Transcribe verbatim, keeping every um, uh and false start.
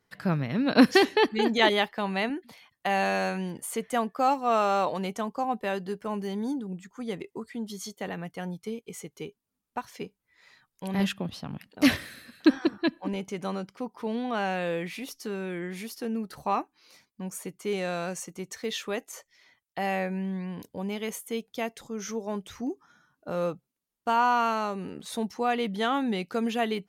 Quand même. Mais une guerrière quand même. Hem, c'était encore, heu, on était encore en période de pandémie, donc du coup, il y avait aucune visite à la maternité et c'était parfait. On Ah, est je confirme, ouais. ouais. On était dans notre cocon, heu, juste, heu, juste nous trois. Donc c'était, heu, c'était très chouette. Hem, on est restés quatre jours en tout. Heu, pas, mmh, son poids allait bien, mais comme j'allaitais